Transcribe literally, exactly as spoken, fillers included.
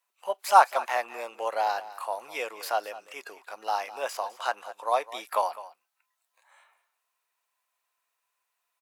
พบซากกำแพงเมืองโบราณของเยรูซาเล็มที่ถูกทำลายเมื่อ สองพันหกร้อย ปีก่อน